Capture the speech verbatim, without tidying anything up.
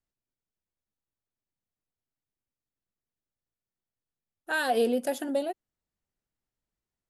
Ah, ele tá achando bem legal.